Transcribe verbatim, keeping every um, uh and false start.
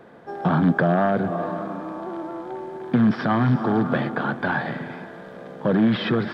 अहंकार इंसान को बहकाता है और ईश्वर